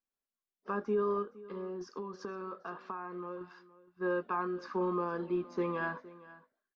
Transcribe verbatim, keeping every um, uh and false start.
Baddiel is also a fan of the band's former lead singer.